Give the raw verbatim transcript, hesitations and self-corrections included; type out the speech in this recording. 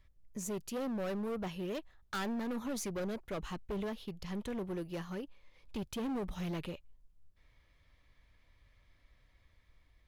যেতিয়াই মই মোৰ বাহিৰে আন মানুহৰ জীৱনত প্ৰভাৱ পেলোৱা সিদ্ধান্ত ল'বলগীয়া হয় তেতিয়াই মোৰ ভয় লাগে।